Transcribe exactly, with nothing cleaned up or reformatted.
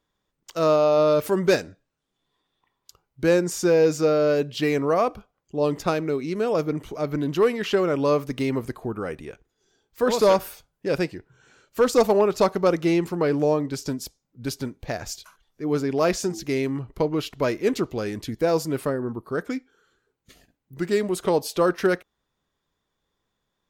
Uh, from Ben. Ben says, uh, Jay and Rob, long time no email. I've been I've been enjoying your show and I love the game of the quarter idea. First awesome. off, yeah, thank you. First off, I want to talk about a game from my long distance distant past. It was a licensed game published by Interplay in two thousand, if I remember correctly. The game was called Star Trek